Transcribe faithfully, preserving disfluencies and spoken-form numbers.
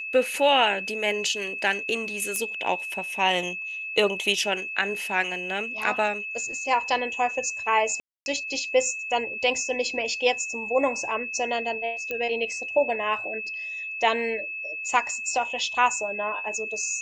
bevor die Menschen dann in diese Sucht auch verfallen, irgendwie schon anfangen, ne? Ja, Aber es ist ja auch dann ein Teufelskreis. Wenn du süchtig bist, dann denkst du nicht mehr, ich gehe jetzt zum Wohnungsamt, sondern dann denkst du über die nächste Droge nach und dann, äh, zack, sitzt du auf der Straße, ne? Also das